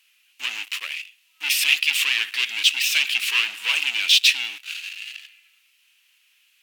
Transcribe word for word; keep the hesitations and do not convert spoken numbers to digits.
when we pray. We thank you for your goodness. We thank you for inviting us to